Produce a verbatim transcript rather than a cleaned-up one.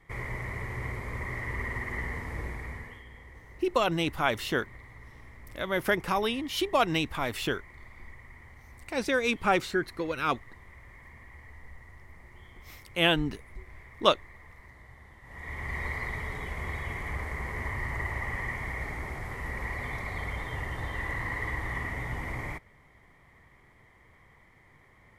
He bought an Ape Hive shirt. Uh, my friend Colleen, she bought an Ape Hive shirt. Guys, there are Ape Hive shirts going out. And look,